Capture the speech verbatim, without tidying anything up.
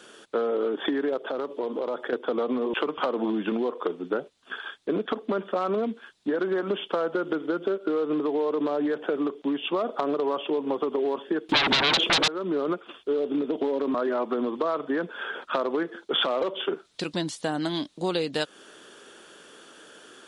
Suriya tarap ol raketalaryny uçurup harby güýjüni görkezdi-de. Indi Türkmenistanyň ýeri geldi ştaýda bizde özümizi goruma ýeterlik güýç bar. Aňyra başy bolmasa da orta ýetmeden ýöne özümizi goruma ýardymymyz bar diýen harby işaret şu. Türkmenistanyň golayda